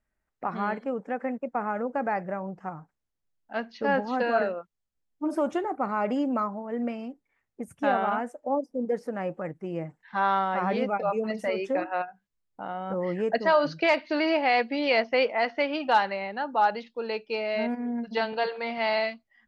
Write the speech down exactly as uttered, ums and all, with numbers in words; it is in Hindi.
पहाड़ हम्म। के, उत्तराखंड के पहाड़ों का बैकग्राउंड था। तो अच्छा अच्छा। बहुत, और तुम सोचो ना, पहाड़ी माहौल में इसकी हाँ आवाज और सुंदर सुनाई पड़ती है, हाँ, पहाड़ी ये तो वादियों आपने में सही सोचो। कहा। हाँ। तो ये तो अच्छा, है। उसके एक्चुअली है भी ऐसे ऐसे ही गाने हैं ना, बारिश को लेके है, हम्म। तो जंगल में है,